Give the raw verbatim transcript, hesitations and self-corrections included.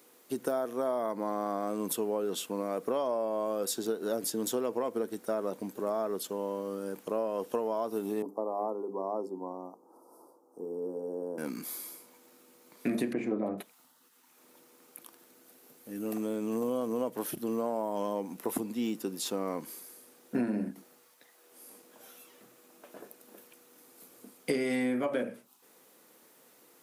Chitarra, ma non so voglia suonare, però se, anzi non so la propria la chitarra da comprare, so, eh, però ho provato di imparare le basi, ma eh, non ti è piaciuto tanto? E non, non, non, ho approf- non ho approfondito, diciamo. Mm. E vabbè,